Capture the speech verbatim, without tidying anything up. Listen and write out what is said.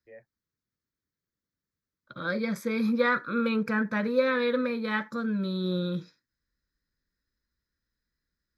es. Ay, ya sé, ya me encantaría verme ya con mi